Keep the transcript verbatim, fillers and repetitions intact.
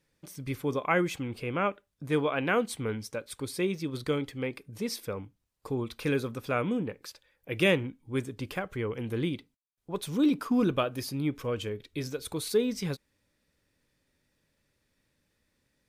Before The Irishman came out, there were announcements that Scorsese was going to make this film, called Killers of the Flower Moon, next, again with DiCaprio in the lead. What's really cool about this new project is that Scorsese has